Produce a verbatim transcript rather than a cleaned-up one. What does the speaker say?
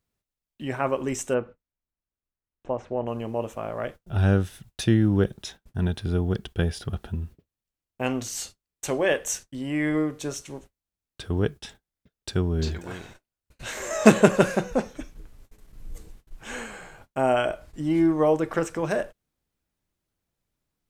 you have at least a plus one on your modifier, right? I have two wit, and it is a wit-based weapon. And to wit, you just... To wit, to woo. To woo. uh, you rolled a critical hit.